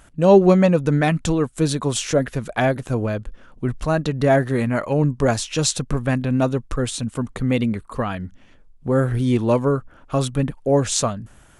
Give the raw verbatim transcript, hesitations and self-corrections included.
No woman of the mental or physical strength of Agatha Webb would plant a dagger in her own breast just to prevent another person from committing a crime, were he lover, husband, or son.